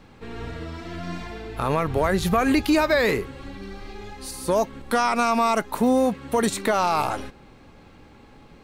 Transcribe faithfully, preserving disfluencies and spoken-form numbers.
আমার বয়স বাড়লে কি হবে? চোখ কান আমার খুব পরিষ্কার।